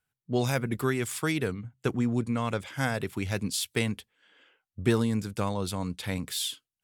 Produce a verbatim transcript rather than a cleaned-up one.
will have a degree of freedom that we would not have had if we hadn't spent billions of dollars on tanks